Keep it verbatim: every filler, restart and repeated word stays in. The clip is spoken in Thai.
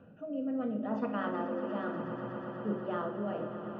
พรุ่งนี้มันวันหยุดราชการนะทุกอย่างหยุดยาวด้วย